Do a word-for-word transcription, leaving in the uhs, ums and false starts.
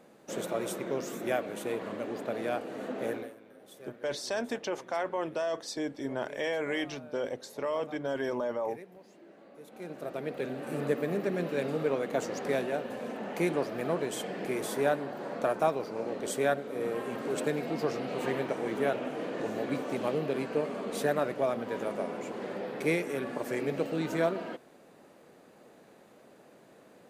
The percentage of carbon dioxide in the air reached the extraordinary level. Es que el tratamiento, independientemente del número de casos que haya, que los menores que sean tratados o que sean, eh, estén inclusos en un procedimiento judicial como víctima de un delito, sean adecuadamente tratados. Que el procedimiento judicial